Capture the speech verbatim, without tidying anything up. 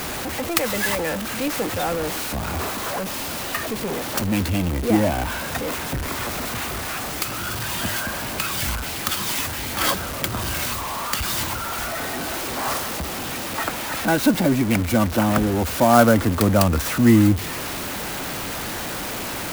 I think I've been doing a decent job of, of keeping it. Of maintaining it, yeah. yeah. yeah. Now, sometimes you can jump down a little farther. I could go down to three.